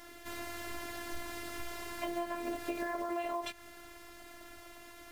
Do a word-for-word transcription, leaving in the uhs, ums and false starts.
And then I'm gonna figure out where my ultra